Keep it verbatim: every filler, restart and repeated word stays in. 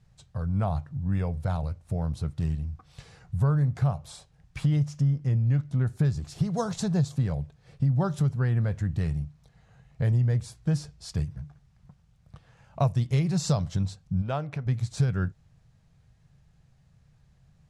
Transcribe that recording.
are not real valid forms of dating. Vernon Kupps, P H D in nuclear physics. He works in this field. He works with radiometric dating. And he makes this statement. Of the eight assumptions, none can be considered